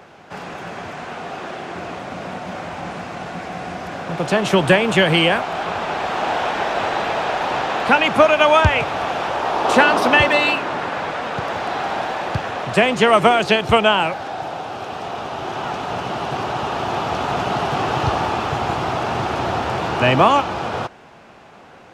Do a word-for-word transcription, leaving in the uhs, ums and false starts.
Potential danger here. Can he put it away? Chance maybe. Danger averted for now. Neymar.